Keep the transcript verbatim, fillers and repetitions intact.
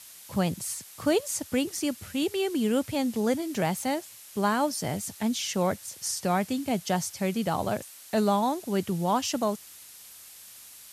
Quince. Quince brings you premium European linen dresses, blouses, and shorts starting at just thirty dollars, along with washable